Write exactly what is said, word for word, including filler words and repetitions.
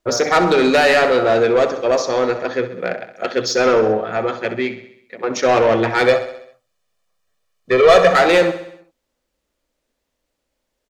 بس الحمد لله يعني انا دلوقتي خلاص، هو انا في اخر في اخر سنه وهبقى خريج كمان شهر ولا حاجه. دلوقتي حاليا